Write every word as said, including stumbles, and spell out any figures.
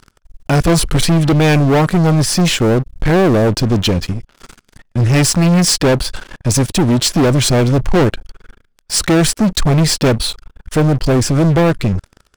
Athos perceived a man walking on the seashore parallel to the jetty, and hastening his steps as if to reach the other side of the port, scarcely twenty steps from the place of embarking,